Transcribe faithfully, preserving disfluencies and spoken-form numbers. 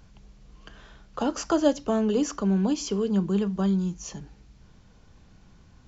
как сказать по английскому мы сегодня были в больнице